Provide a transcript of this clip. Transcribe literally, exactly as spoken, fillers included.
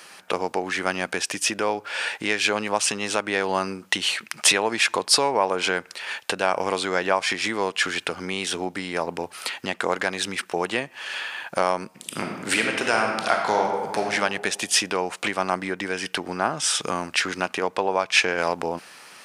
toho používania pesticídov, je, že oni vlastne nezabíjajú len tých cieľových škodcov, ale že teda ohrozujú aj ďalší život, či už je to hmyz, huby alebo nejaké organizmy v pôde. Um, vieme teda, ako používanie pesticídov vplýva na biodiverzitu u nás, um, či už na tie opeľovače alebo